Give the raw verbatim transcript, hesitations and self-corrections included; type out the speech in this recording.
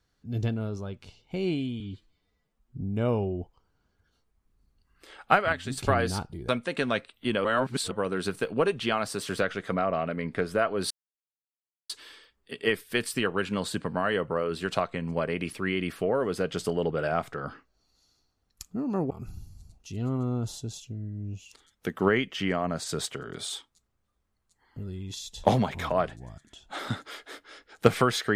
Nintendo is like, hey, no. I'm actually surprised. I'm thinking like, you know, Armstrong Brothers, if the, what did Giana Sisters actually come out on? I mean, because that was, if it's the original Super Mario Bros, you're talking, what, eighty-three, eighty-four? Or was that just a little bit after? I don't remember one. Giana Sisters. The Great Giana Sisters. Released. Oh my God. What? The first screen.